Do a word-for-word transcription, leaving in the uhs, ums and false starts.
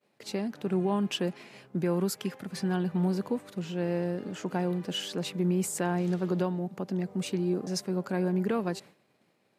który łączy białoruskich profesjonalnych muzyków, którzy szukają też dla siebie miejsca i nowego domu po tym, jak musieli ze swojego kraju emigrować.